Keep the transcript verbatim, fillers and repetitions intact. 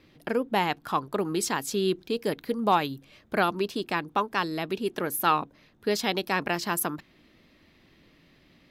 รูปแบบของกลุ่มมิจฉาชีพที่เกิดขึ้นบ่อยพร้อมวิธีการป้องกันและวิธีตรวจสอบเพื่อใช้ในการประชาสัมพันธ์